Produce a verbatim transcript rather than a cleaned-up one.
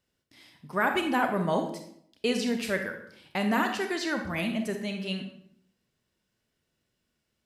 Grabbing that remote is your trigger. And that triggers your brain into thinking,